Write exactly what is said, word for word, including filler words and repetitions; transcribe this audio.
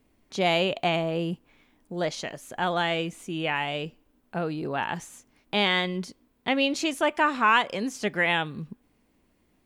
J A Licious, L I C I O U S. And I mean, she's like a hot Instagram